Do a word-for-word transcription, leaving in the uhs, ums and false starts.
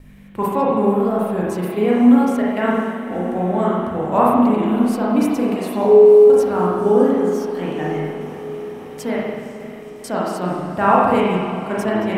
på få måneder ført til flere hundrede sager, hvor borgeren på offentlige ydelser mistænkes for at overtræde rådighedsreglerne. Så som dagpenge, kontanthjælp